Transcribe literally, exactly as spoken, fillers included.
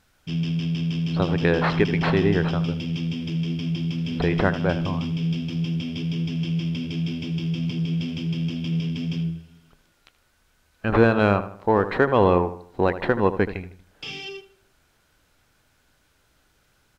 Sounds like a skipping C D or something. Until you turn it back on. And then uh, for tremolo, for like tremolo picking,